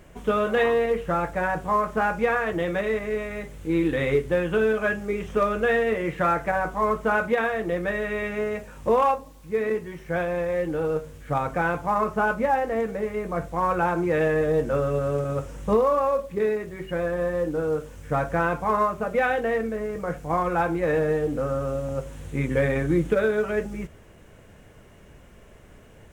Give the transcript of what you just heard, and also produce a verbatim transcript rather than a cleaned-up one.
Sonné, chacun prend sa bien-aimée. Il est deux heures et demie sonné, chacun prend sa bien-aimée. Au pied du chêne, chacun prend sa bien-aimée. Moi je prends la mienne. Au pied du chêne, chacun prend sa bien-aimée. Moi je prends la mienne. Il est huit heures et demie.